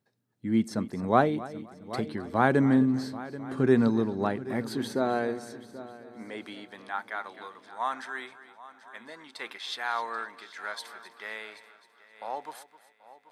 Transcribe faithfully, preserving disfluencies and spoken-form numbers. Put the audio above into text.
You eat something light, take your vitamins, put in a little light exercise, maybe even knock out a load of laundry, and then you take a shower and get dressed for the day, all before